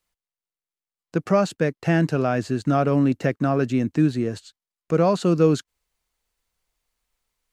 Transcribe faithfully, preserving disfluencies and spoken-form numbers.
The prospect tantalizes not only technology enthusiasts, but also those